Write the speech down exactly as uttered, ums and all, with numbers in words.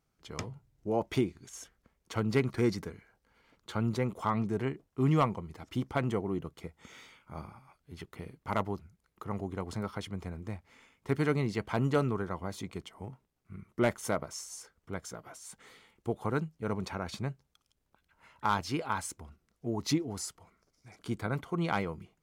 war pigs, 전쟁 돼지들, 전쟁 광들을 은유한 겁니다. 비판적으로 이렇게 어, 이렇게 바라본 그런 곡이라고 생각하시면 되는데 대표적인 이제 반전 노래라고 할 수 있겠죠. 음, Black Sabbath, Black Sabbath. 보컬은 여러분 잘 아시는 아지 아스본, 오지 오스본. 네, 기타는 토니 아이오미.